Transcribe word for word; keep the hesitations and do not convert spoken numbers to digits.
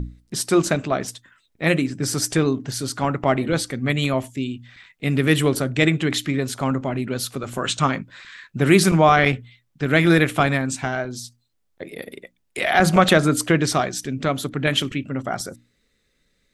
is still centralized entities. This is still, this is counterparty risk. And many of the individuals are getting to experience counterparty risk for the first time. The reason why the regulated finance has, as much as it's criticized in terms of prudential treatment of assets,